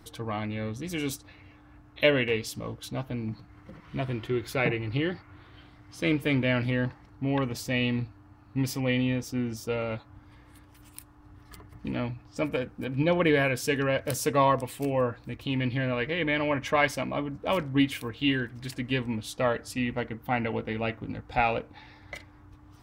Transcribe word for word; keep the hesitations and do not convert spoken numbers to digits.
Taranios. These are just everyday smokes. Nothing, nothing too exciting in here. Same thing down here. More of the same. Miscellaneous is, uh, you know, something. If nobody had a cigarette, a cigar before they came in here and they're like, "Hey, man, I want to try something." I would, I would reach for here just to give them a start, see if I could find out what they like with their palate.